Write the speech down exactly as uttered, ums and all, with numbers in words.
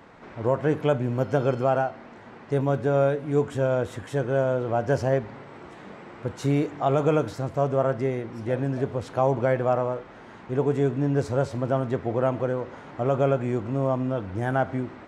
Rotary club Himmatnagar દ્વારા તેમજ યોગ શિક્ષક વાજા સાહેબ, પછી અલગ અલગ સંસ્થાઓ દ્વારા જે જેની અંદર જે સ્કાઉટ ગાઈડવાળા એ લોકો જે યોગની અંદર સરસ મજાનો જે પ્રોગ્રામ કર્યો, અલગ અલગ યોગનું અમને જ્ઞાન આપ્યું.